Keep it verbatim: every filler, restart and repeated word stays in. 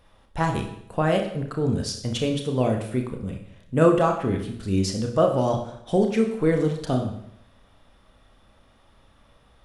Patty, quiet and coolness, and change the lard frequently. No doctor, if you please, and above all, hold your queer little tongue.